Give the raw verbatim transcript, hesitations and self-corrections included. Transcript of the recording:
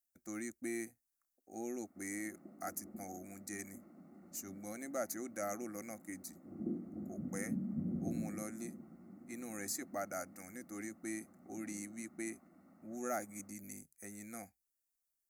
nítorí pé ó rò pé a ti tan òun jẹ ni. Ṣùgbọ́n nígbà tí ó dàárò lọ́nà kejì, kò pẹ́, ó mú lọlé. Inú rẹ̀ sì padà dùn nítorí pé ó rí i wípé wúrà gidi ni ẹyin náà.